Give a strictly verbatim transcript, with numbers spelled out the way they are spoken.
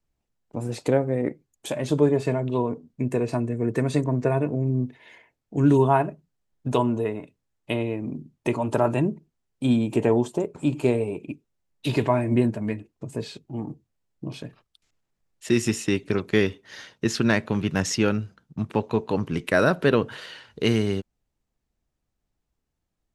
Entonces creo que o sea, eso podría ser algo interesante, porque el tema es encontrar un, un lugar donde eh, te contraten y que te guste y que, y, y que paguen bien también. Entonces, mm, no sé. Sí, sí, sí, creo que es una combinación un poco complicada, pero